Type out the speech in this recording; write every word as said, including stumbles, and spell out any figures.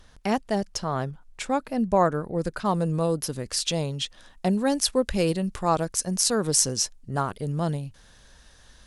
At that time, truck and barter were the common modes of exchange, and rents were paid in products and services, not in money.